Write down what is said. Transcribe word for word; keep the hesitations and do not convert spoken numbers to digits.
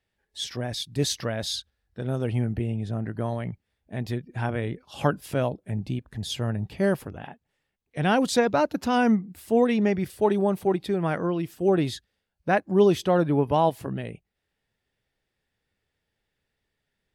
stress, distress that another human being is undergoing, and to have a heartfelt and deep concern and care for that. And I would say about the time forty, maybe forty-one, forty-two, in my early forties, that really started to evolve for me.